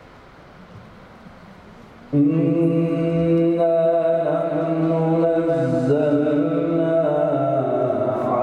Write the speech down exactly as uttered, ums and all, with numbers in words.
إنا نحن نزلنا